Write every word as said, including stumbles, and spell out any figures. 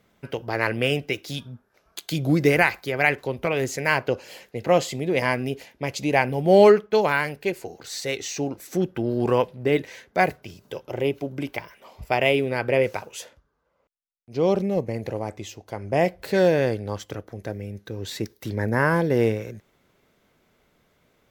banalmente chi, chi guiderà, chi avrà il controllo del Senato nei prossimi due anni, ma ci diranno molto anche forse sul futuro del Partito Repubblicano. Farei una breve pausa. Buongiorno, ben trovati su Comeback, il nostro appuntamento settimanale